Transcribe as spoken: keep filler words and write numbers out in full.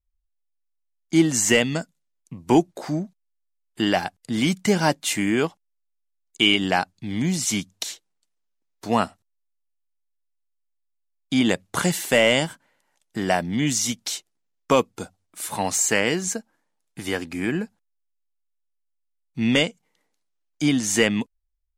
Ils aiment beaucoup la littérature et la musique. Point. Ils préfèrent la musique pop française, virgule, mais ils aiment